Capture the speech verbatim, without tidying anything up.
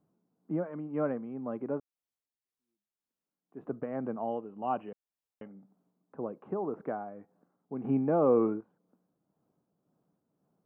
You know, I mean, you know what I mean? Like, it doesn't just abandon all of his logic and to like kill this guy when he knows